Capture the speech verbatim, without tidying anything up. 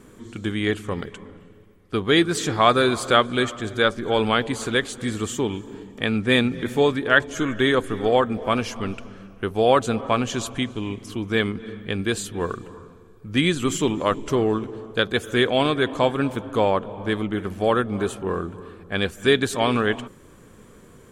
to deviate from it. The way this Shahada is established is that the Almighty selects these Rasul and then, before the actual day of reward and punishment, rewards and punishes people through them in this world. These Rasul are told that if they honor their covenant with God, they will be rewarded in this world, and if they dishonor it,